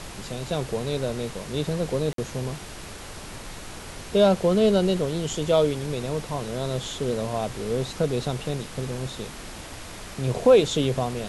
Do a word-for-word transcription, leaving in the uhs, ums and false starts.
以前像国内的那种，你以前在国内读书吗？对啊，国内的那种应试教育，你每年会考很多样的试的话，比如特别像偏理科的东西，你会是一方面，